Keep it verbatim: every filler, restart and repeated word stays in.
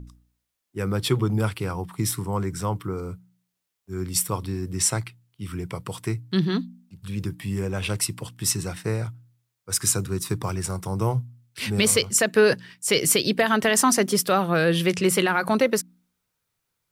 Il y a Mathieu Bodmer qui a repris souvent l'exemple de l'histoire de, des sacs qu'il ne voulait pas porter. Mmh. Lui, depuis l'Ajax, il ne porte plus ses affaires parce que ça doit être fait par les intendants. Mais, Mais c'est, ça peut, c'est, c'est hyper intéressant cette histoire. Je vais te laisser la raconter parce que